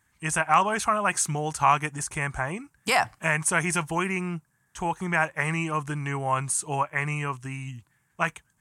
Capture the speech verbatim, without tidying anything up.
is that Albo's trying to like small target this campaign. Yeah. And so he's avoiding talking about any of the nuance or any of the like